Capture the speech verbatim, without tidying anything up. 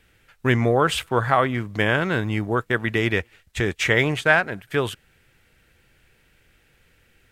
remorse for how you've been, and you work every day to, to change that, and it feels